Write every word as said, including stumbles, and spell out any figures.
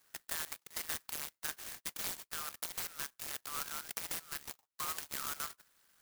pitää sitten lisätä, että siitä on enemmän tietoa, on enemmän niin kuin paljon